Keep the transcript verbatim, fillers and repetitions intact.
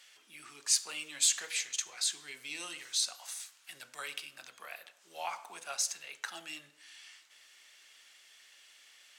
You who explain your scriptures to us, who reveal yourself in the breaking of the bread. Walk with us today. Come in